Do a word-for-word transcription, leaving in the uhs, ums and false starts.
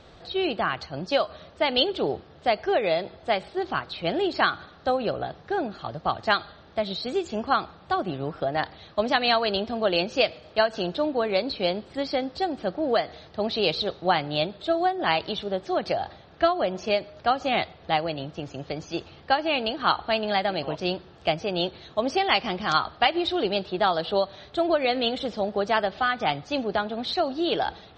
巨大成就，在民主、在个人、在司法权利上都有了更好的保障。但是实际情况到底如何呢？我们下面要为您通过连线邀请中国人权资深政策顾问，同时也是晚年周恩来一书的作者高文谦高先生来为您进行分析。高先生您好，欢迎您来到美国之音，感谢您。我们先来看看啊，白皮书里面提到了说，中国人民是从国家的发展进步当中受益了。